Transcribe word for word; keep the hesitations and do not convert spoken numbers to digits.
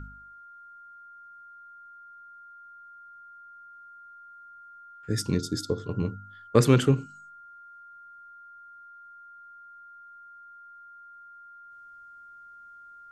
Wer ist denn jetzt ist drauf nochmal? Was meinst du?